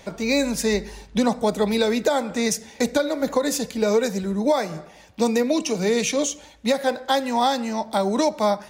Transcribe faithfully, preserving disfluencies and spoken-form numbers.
Artiguense, de unos cuatro mil habitantes, están los mejores esquiladores del Uruguay, donde muchos de ellos viajan año a año a Europa